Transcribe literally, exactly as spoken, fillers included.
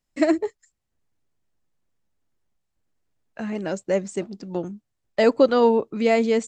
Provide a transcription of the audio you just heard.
Ai, nossa, deve ser muito bom. Eu, quando eu viajei